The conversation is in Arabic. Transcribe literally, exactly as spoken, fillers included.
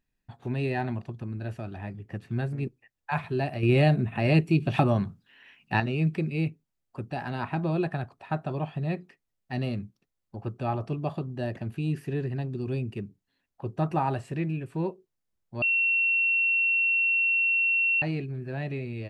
حكوميه يعني مرتبطه بمدرسه ولا حاجه، كانت في مسجد. احلى ايام حياتي في الحضانه. يعني يمكن ايه، كنت انا حابب اقول لك، انا كنت حتى بروح هناك انام، وكنت على طول باخد، كان في سرير هناك بدورين كده، كنت اطلع على السرير اللي فوق، وعيل من زمايلي